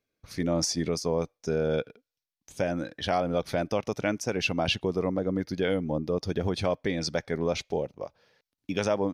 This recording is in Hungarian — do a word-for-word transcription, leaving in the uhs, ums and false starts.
finanszírozott fenn, és államilag fenntartott rendszer, és a másik oldalon meg, amit ugye ön mondott, hogy hogyha a pénz bekerül a sportba. Igazából